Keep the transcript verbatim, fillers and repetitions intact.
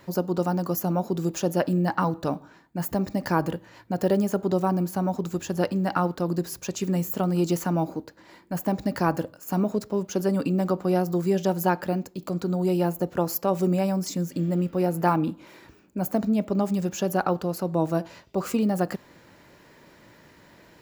zabudowanego samochód wyprzedza inne auto. Następny kadr. Na terenie zabudowanym samochód wyprzedza inne auto, gdy z przeciwnej strony jedzie samochód. Następny kadr. Samochód po wyprzedzeniu innego pojazdu wjeżdża w zakręt i kontynuuje jazdę prosto, wymijając się z innymi pojazdami. Następnie ponownie wyprzedza auto osobowe. Po chwili na zakręcie